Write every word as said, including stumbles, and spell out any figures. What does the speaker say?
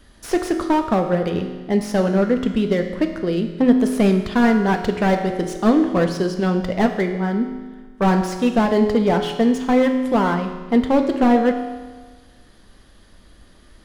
Six o'clock already, and so in order to be there quickly, and at the same time not to drive with his own horses known to everyone, Vronsky got into Yashvin's hired fly and told the driver